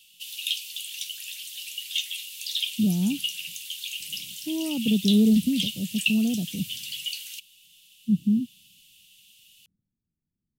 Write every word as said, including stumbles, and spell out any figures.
Ya. Oh, pero te dura infinito, pues es como la gracia. Uh-huh.